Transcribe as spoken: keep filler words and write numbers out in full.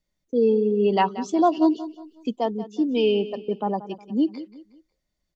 C'est la roue, c'est la jungle. Si t'as l'outil, mais t'as pas la technique,